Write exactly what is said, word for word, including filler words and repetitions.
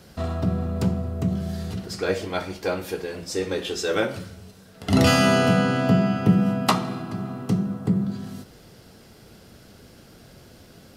Das gleiche mache ich dann für den C Major sieben.